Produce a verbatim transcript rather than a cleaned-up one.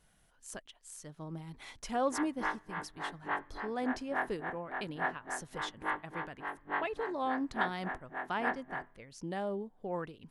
such a civil man, tells me that he thinks we shall have plenty of food, or anyhow sufficient for everybody for quite a long time, provided that there's no hoarding.